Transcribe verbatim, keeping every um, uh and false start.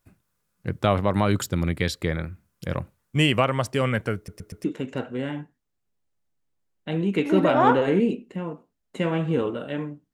Tämä olisi varmaan yksi tämmöinen keskeinen ero. Niin, varmasti on, että... Thành thật với anh. Anh nghĩ cái cơ bản ở đấy, theo theo anh hiểu là em